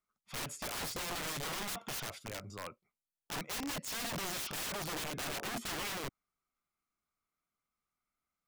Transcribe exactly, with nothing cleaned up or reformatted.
falls die Ausnahmeregelungen abgeschafft werden sollten. Am Ende zielen diese Schreiben sogar mit einer unverhohlenen